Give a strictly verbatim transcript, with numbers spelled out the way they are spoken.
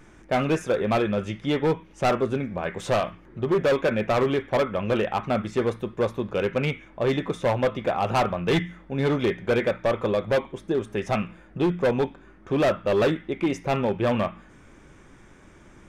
कांग्रेस र एमाले नजिकिएको सार्वजनिक भएको छ। दुवै दलका नेताहरूले फरक ढंगले आफ्ना विषयवस्तु प्रस्तुत गरे पनि अहिलेको सहमतिका आधार भन्दै उनीहरूले गरेका तर्क लगभग उस्तै उस्तै छन्। दुई प्रमुख ठूला दललाई एकै स्थानमा उभ्याउन